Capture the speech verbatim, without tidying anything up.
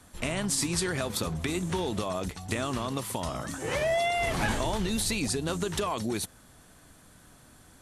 And Caesar helps a big bulldog down on the farm. An all-new season of The Dog Whisperer.